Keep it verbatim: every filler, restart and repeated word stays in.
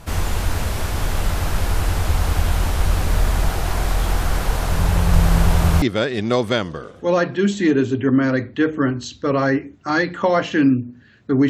In November. Well, I do see it as a dramatic difference, but I, I caution that we